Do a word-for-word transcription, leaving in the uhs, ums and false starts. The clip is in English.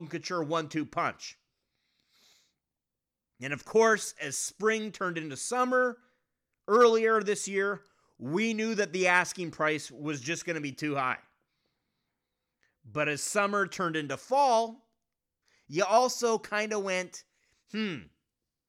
Couture one two punch. And of course, as spring turned into summer earlier this year, we knew that the asking price was just going to be too high. But as summer turned into fall, you also kind of went, hmm,